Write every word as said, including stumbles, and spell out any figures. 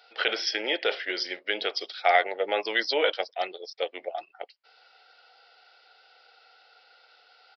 prädestiniert dafür, sie im Winter zu tragen, wenn man sowieso etwas anderes darüber anhat.